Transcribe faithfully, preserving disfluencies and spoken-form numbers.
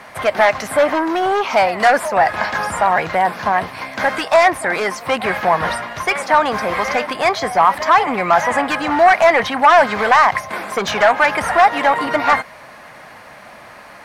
Let's get back to saving me. Hey, no sweat. Sorry, bad pun. But the answer is figure formers. Six toning tables take the inches off, tighten your muscles, and give you more energy while you relax. Since you don't break a sweat, you don't even have...